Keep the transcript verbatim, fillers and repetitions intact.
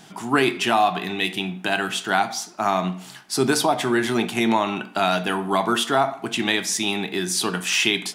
great job in making better straps. Um, so this watch originally came on uh, their rubber strap, which you may have seen is sort of shaped